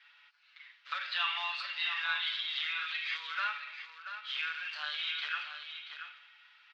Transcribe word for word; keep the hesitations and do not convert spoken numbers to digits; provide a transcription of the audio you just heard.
Bir jamoasi diyorlarki yerni ko'lab, yerni tagiga kirib